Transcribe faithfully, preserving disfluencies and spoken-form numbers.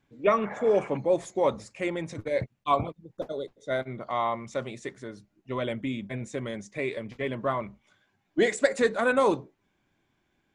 young core from both squads came into the, uh, not the Celtics and um, seventy-sixers, Joel Embiid, Ben Simmons, Tatum, Jaylen Brown. We expected, I don't know,